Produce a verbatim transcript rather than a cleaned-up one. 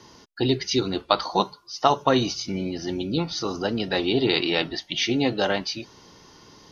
Коллективный подход стал поистине незаменим в создании доверия и обеспечении гарантий.